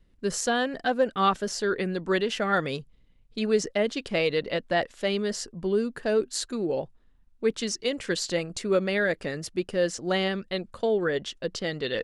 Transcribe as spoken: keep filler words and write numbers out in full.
The son of an officer in the British Army, he was educated at that famous Blue Coat School, which is interesting to Americans because Lamb and Coleridge attended it.